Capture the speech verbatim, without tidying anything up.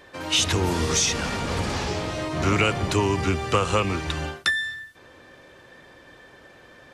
人を失うブラッド・オブ・バハムート。